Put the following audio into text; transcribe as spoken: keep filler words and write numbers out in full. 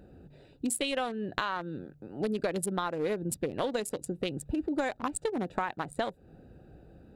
You see it on um, when you go to Zomato, Urban Spoon, all those sorts of things. People go, I still want to try it myself.